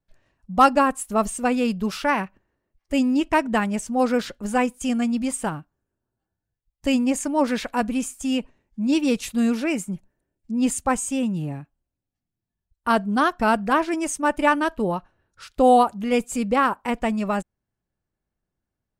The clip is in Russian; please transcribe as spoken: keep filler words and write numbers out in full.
богатства в своей душе, ты никогда не сможешь взойти на небеса. Ты не сможешь обрести ни вечную жизнь, ни спасение. Однако, даже несмотря на то, что для тебя это невозможно,